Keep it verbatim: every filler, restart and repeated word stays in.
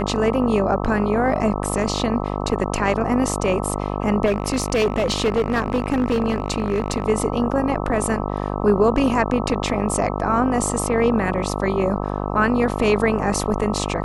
congratulating you upon your accession to the title and estates, and beg to state that should it not be convenient to you to visit England at present, we will be happy to transact all necessary matters for you, on your favoring us with instructions.